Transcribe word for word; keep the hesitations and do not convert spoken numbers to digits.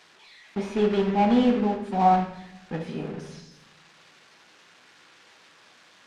receiving many lukewarm reviews.